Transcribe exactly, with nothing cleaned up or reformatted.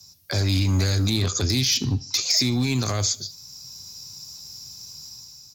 ad yennerni leqdic n tektiwin ɣef